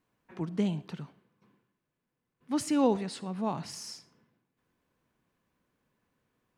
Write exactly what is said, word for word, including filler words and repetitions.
por dentro? Você ouve a sua voz?